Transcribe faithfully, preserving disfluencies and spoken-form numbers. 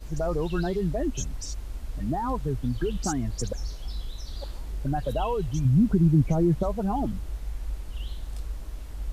about overnight inventions. And now there's some good science about the methodology you could even try yourself at home.